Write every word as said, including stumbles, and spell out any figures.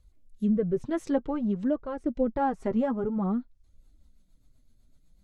இந்த பிசினஸ்ல போய் இவ்ளோ காசு போட்டா சரியா வருமா?